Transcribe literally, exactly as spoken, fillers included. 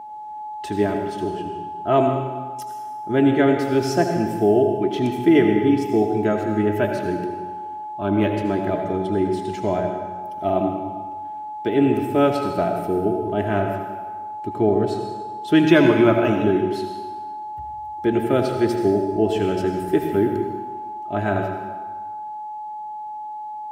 to the amp distortion. Um, and then you go into the second four, which in theory these four can go through the effects loop. I'm yet to make up those leads to try it. Um, but in the first of that four, I have the chorus. So in general you have eight loops. But in the first of this four, or should I say the fifth loop, I have